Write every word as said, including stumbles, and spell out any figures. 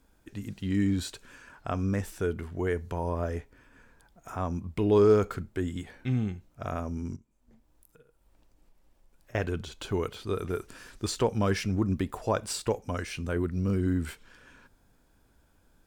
it used a method whereby um, blur could be mm. um, added to it. The, the, the stop motion wouldn't be quite stop motion. They would move